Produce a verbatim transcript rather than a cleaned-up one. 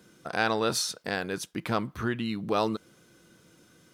analysts, and it's become pretty well known